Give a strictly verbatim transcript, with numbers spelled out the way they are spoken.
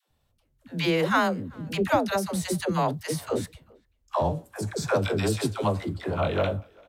Vi, han, vi pratar alltså om systematiskt fusk. Ja, jag ska säga att det är systematik i det här. Jag,